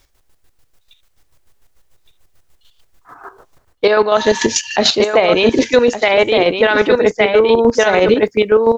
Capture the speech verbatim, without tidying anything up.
Eu gosto de assistir, assistir série. Entre filme e série, série, geralmente eu prefiro série, série. Eu prefiro